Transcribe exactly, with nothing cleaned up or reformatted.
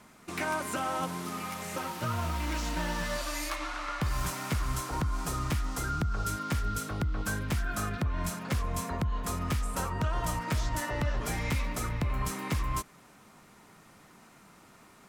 Казав, садок вишневий. Садок вишневий.